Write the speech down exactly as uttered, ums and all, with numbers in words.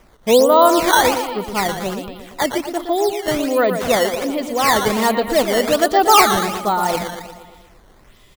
"Hold on tight," replied Hank, as if the whole thing were a joke and his wagon had the privilege of a toboggan slide.